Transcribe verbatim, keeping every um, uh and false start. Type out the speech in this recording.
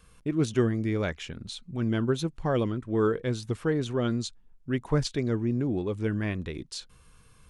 It was during the elections, when members of Parliament were, as the phrase runs, requesting a renewal of their mandates.